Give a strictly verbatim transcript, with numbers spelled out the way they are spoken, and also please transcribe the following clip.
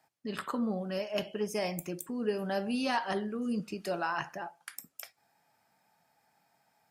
Nel comune è presente pure una via a lui intitolata.